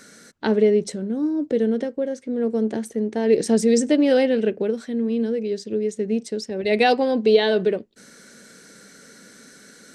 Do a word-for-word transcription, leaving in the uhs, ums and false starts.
habría dicho, no, pero no te acuerdas que me lo contaste en tal. y-". O sea, si hubiese tenido él el recuerdo genuino de que yo se lo hubiese dicho, se habría quedado como pillado, pero